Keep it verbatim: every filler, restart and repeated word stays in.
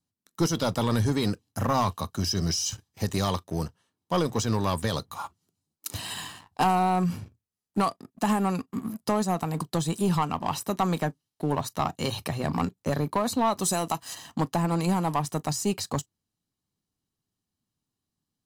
Kysytään tällainen hyvin raaka kysymys heti alkuun. Paljonko sinulla on velkaa? Öö, no tähän on toisaalta niin kuin tosi ihana vastata, mikä kuulostaa ehkä hieman erikoislaatuiselta, mutta tähän on ihana vastata siksi, koska